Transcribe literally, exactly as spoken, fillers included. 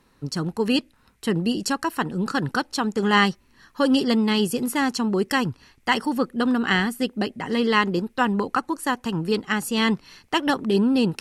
chống Covid, chuẩn bị cho các phản ứng khẩn cấp trong tương lai. Hội nghị lần này diễn ra trong bối cảnh tại khu vực Đông Nam Á, dịch bệnh đã lây lan đến toàn bộ các quốc gia thành viên a sê an, tác động đến nền